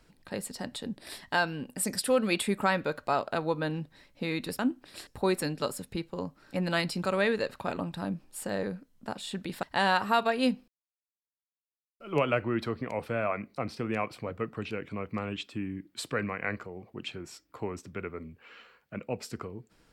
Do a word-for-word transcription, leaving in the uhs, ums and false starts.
close attention. Um, it's an extraordinary true crime book about a woman who just poisoned lots of people in the nineties, got away with it for quite a long time. So that should be fun. Uh, how about you? Well, like we were talking off air, I'm, I'm still in the Alps for my book project, and I've managed to sprain my ankle, which has caused a bit of an, an obstacle.